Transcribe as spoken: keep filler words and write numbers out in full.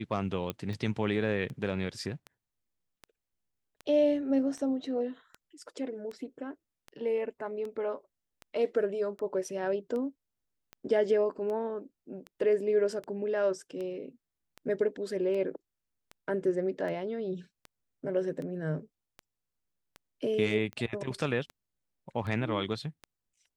y cuando tienes tiempo libre de, de la universidad? Eh, me gusta mucho escuchar música, leer también, pero he perdido un poco ese hábito. Ya llevo como tres libros acumulados que me propuse leer antes de mitad de año y no los he terminado. Eh, ¿Qué, qué te pero, gusta leer? ¿O género o mm, algo así?